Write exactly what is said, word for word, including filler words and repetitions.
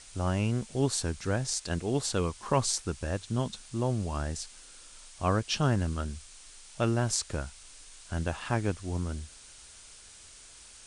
Lying also dressed, and also across the bed, not longwise, are a Chinaman, a Lascar, and a haggard woman.